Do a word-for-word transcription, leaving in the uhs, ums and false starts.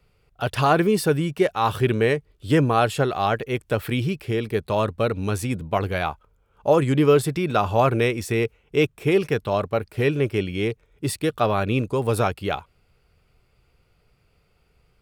اٹھارہویں صدی کے آخر میں یہ مارشل آرٹ ایک تفریحی کھیل کے طور پر مزید بڑھ گیا اور یونیورسٹی لاہور نے اسے ایک کھیل کے طور پر کھیلنے کے لیے اس کے قوانین کو وضع کیا۔